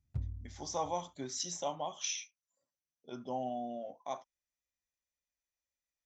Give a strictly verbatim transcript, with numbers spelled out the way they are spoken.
Il faut savoir que si ça marche, euh, dans,